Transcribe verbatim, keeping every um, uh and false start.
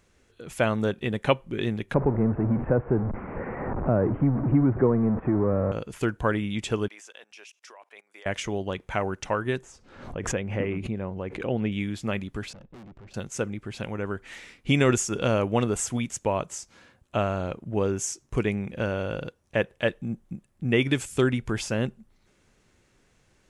found that in a couple in a couple games that he tested, uh, he he was going into uh, third-party utilities and just dropping the actual like power targets, like saying, hey, you know, like only use ninety percent, eighty percent, seventy percent, whatever. He noticed uh, one of the sweet spots uh, was putting uh, at at negative thirty percent.